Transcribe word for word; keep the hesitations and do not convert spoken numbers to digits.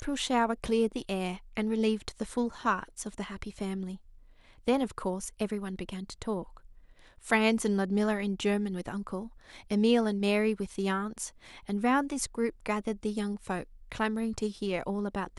April shower cleared the air and relieved the full hearts of the happy family. Then, of course, everyone began to talk. Franz and Ludmilla in German with Uncle, Emil and Mary with the aunts, and round this group gathered the young folk, clamouring to hear all about